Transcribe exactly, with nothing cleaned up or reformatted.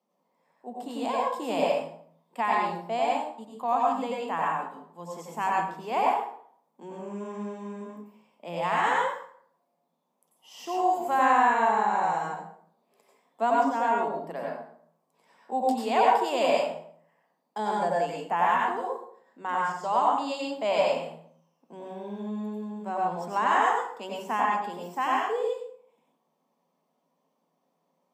O que é o que é? Cai em pé e corre deitado. Você sabe o que é? Hum, é a chuva. Vamos à outra. O que é o que é? Anda deitado, mas dorme em pé. Hum, vamos lá? Quem sabe, quem sabe?